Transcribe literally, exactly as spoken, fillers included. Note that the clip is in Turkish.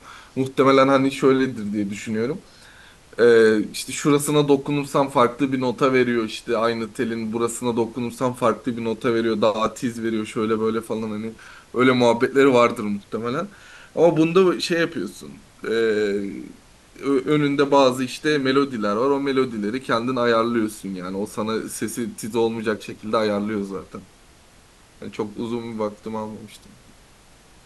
Muhtemelen hani şöyledir diye düşünüyorum. Ee, işte şurasına dokunursam farklı bir nota veriyor, işte aynı telin burasına dokunursam farklı bir nota veriyor, daha tiz veriyor, şöyle böyle falan, hani öyle muhabbetleri vardır muhtemelen. Ama bunda şey yapıyorsun. Ee, ö- önünde bazı işte melodiler var, o melodileri kendin ayarlıyorsun, yani o sana sesi tiz olmayacak şekilde ayarlıyor zaten. Yani çok uzun bir baktım, almamıştım.